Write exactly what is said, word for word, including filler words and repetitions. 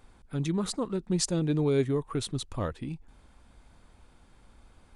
And you must not let me stand in the way of your Christmas party.